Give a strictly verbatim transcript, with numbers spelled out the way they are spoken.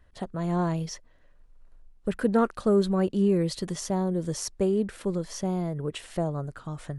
shut my eyes, but could not close my ears to the sound of the spade full of sand which fell on the coffin.